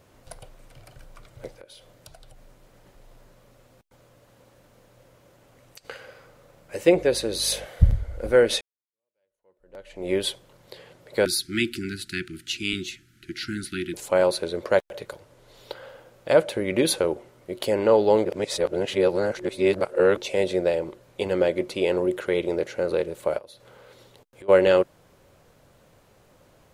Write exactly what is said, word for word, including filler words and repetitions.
like this. I think this is a very serious for production use, because making this type of change to translated files is impractical. After you do so, you can no longer make changing them in Imago T and recreating the translated files. You are now